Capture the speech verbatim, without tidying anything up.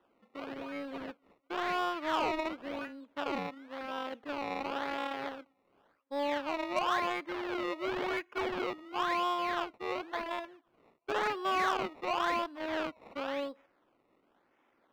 Holding from the door. Almighty wicked mortal men, the Lord on earth.